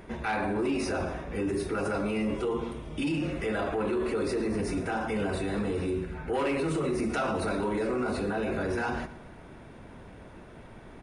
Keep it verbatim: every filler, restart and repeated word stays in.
agudiza el desplazamiento y el apoyo que hoy se necesita en la ciudad de Medellín. Por eso solicitamos al gobierno nacional en cabeza